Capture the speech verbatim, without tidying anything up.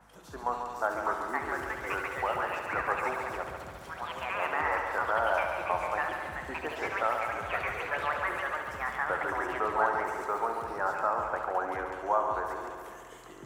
besoins des clients changent, fait qu'on les voit revenir.